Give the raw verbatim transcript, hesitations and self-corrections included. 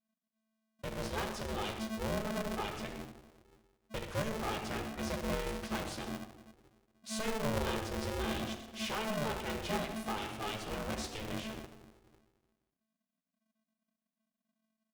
It was lots of lights all brighten. It grew brighter as it moved closer. Soon all the lanterns emerged, shining like angelic fireflies on a rescue mission.